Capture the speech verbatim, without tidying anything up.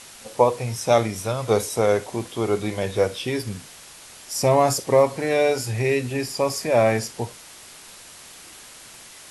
potencializando essa cultura do imediatismo são as próprias redes sociais,